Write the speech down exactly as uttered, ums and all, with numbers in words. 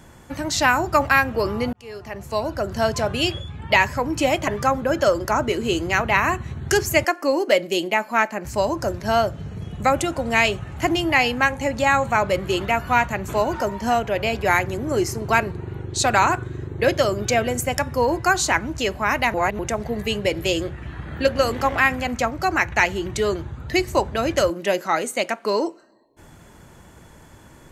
Tháng sáu, Công an quận Ninh Kiều, thành phố Cần Thơ cho biết đã khống chế thành công đối tượng có biểu hiện ngáo đá, cướp xe cấp cứu Bệnh viện Đa khoa thành phố Cần Thơ. Vào trưa cùng ngày, thanh niên này mang theo dao vào Bệnh viện Đa khoa thành phố Cần Thơ rồi đe dọa những người xung quanh. Sau đó, đối tượng trèo lên xe cấp cứu có sẵn chìa khóa đang ở trong khuôn viên bệnh viện. Lực lượng công an nhanh chóng có mặt tại hiện trường, thuyết phục đối tượng rời khỏi xe cấp cứu.